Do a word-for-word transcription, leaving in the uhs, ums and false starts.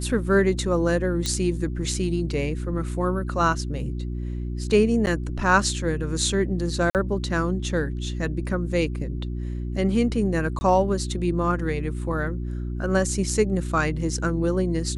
reverted to a letter received the preceding day from a former classmate, stating that the pastorate of a certain desirable town church had become vacant, and hinting that a call was to be moderated for him unless he signified his unwillingness